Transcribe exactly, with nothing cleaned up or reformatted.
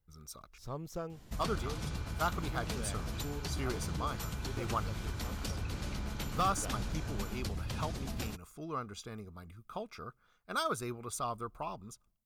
and such. Some sang. Other times, faculty had concerns, serious and minor, they wanted to fix. Thus, my people were able to help me gain a fuller understanding of my new culture, and I was able to solve their problems